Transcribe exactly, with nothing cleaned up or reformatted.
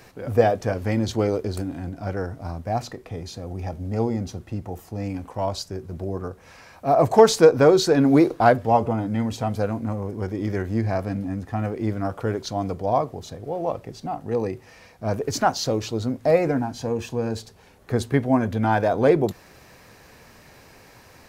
yeah. that uh, Venezuela is an, an utter uh, basket case. Uh, we have millions of people fleeing across the, the border. Uh, of course, the, those, and we, I've blogged on it numerous times, I don't know whether either of you have, and, and kind of even our critics on the blog will say, well, look, it's not really, uh, it's not socialism. A, they're not socialist, because people want to deny that label.